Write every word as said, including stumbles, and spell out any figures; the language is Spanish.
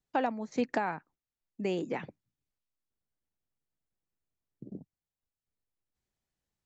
o la música de ella.